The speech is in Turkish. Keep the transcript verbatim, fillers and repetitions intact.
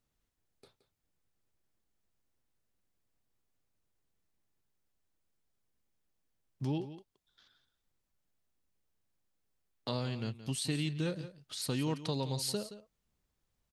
Bu aynen bu seride sayı ortalaması